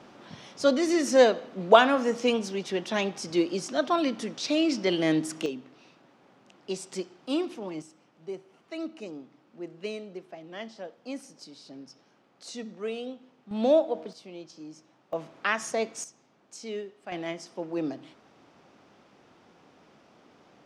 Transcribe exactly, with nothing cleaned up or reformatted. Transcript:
So this is uh, one of the things which we're trying to do. It's not only to change the landscape, it's to influence the thinking within the financial institutions to bring more opportunities of access to finance for women.